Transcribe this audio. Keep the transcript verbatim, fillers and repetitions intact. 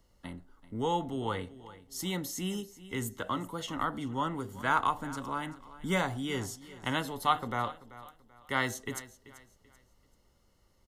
Whoa, boy. C M C is the unquestioned R B one with that offensive line? Yeah, he is. And as we'll talk about, guys, it's